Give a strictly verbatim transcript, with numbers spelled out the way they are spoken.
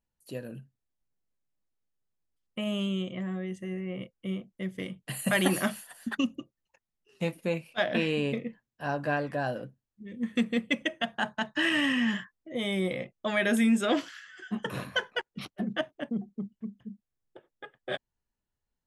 Seattle. Eh, A, B, C, D, E, F. Farina. F, G, A, Gal Gadot. Eh, Homero Simpson.